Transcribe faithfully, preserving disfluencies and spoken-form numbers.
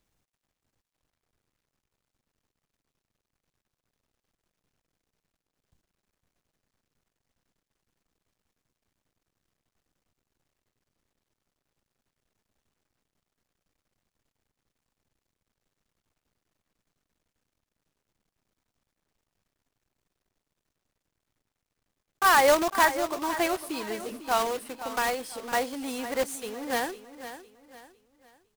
Ah, eu no caso eu não tenho filhos, então eu fico mais, mais livre assim, né?